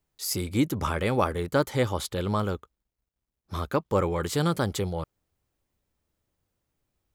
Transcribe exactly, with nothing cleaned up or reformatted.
सेगीत भाडें वाडयतात हे हॉस्टेल मालक. म्हाका परवडचें ना तांचें मोल.